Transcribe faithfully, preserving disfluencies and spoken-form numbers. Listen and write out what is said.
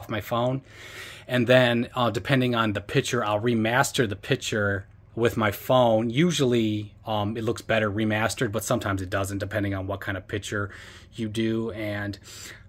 off my phone. And then uh, depending on the picture, I'll remaster the picture with my phone. Usually um, it looks better remastered, but sometimes it doesn't, depending on what kind of picture you do. And